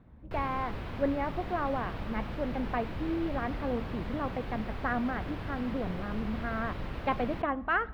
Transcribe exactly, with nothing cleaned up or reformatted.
พี่แกวันนี้พวกเราอ่ะนัดชวนกันไปที่ร้านคาราโอเกะที่เราไปกันประจำอ่ะที่ทางด่วนรามอินทราแกไปด้วยกันปะ